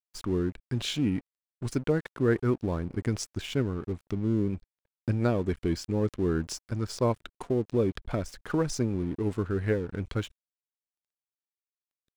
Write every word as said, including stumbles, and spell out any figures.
westward, and she was a dark gray outline against the shimmer of the moon. And now they faced northwards, and the soft, cold light passed caressingly over her hair and touched